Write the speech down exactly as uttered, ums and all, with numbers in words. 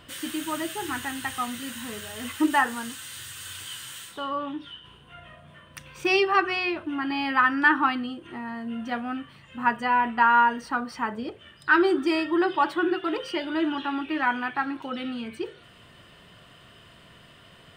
City পড়েছে মাটনটা complete হয়ে যাবে তার মানে। তো সেইভাবে মানে রান্না হয়নি, যেমন ভাজা ডাল সব সাজিয়ে আমি যেগুলো পছন্দ করি সেগুলোই মোটামুটি রান্নাটা আমি করে নিয়েছি।